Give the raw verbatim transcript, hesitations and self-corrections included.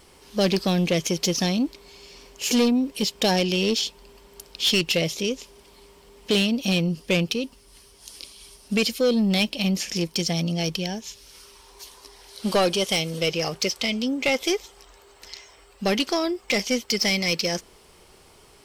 bodycon dresses design, slim stylish sheet dresses, plain and printed, beautiful neck and sleeve designing ideas, gorgeous and very outstanding dresses, bodycon dresses design ideas.